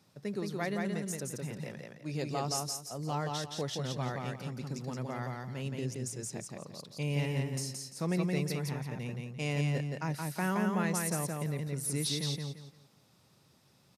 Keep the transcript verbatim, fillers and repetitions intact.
I think it was, I think it was right, right in the midst, midst of the pandemic. pandemic. We had, we had lost, lost a large, large portion, portion of our income, income because one of our, our main businesses had closed. And, and so many, so many things, things were happening. happening. And, and I found myself in a position